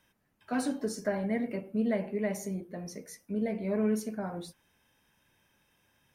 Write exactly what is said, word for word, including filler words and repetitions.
Kasuta seda energiat millegi ülesehitamiseks, millegi olulisega alustamiseks.